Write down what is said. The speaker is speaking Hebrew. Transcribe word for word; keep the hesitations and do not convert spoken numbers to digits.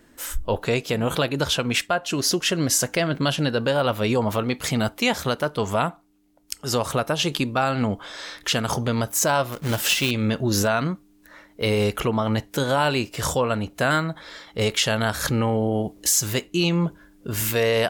אוקיי, כי אני הולך להגיד עכשיו משפט שהוא סוג של מסכם את מה שנדבר עליו היום, אבל מבחינתי החלטה טובה, זו החלטה שקיבלנו כשאנחנו במצב נפשי מאוזן, כלומר ניטרלי ככל הניתן, כשאנחנו שבעים